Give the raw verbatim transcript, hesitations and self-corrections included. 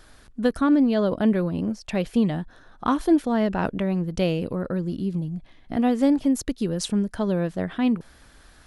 The common yellow underwings, Triphaena, often fly about during the day or early evening, and are then conspicuous from the color of their hindwings.